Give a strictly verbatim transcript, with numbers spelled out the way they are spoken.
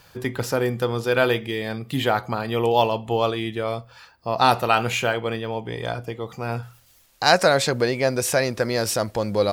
Tika szerintem azért eléggé ilyen kizsákmányoló alapból így a, a általánosságban így a mobiljátékoknál. Általánosságban igen, de szerintem ilyen szempontból